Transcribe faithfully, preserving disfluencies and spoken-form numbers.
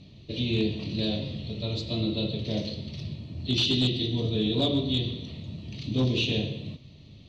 Для Татарстана даты как тысячелетие города Елабуги, добыча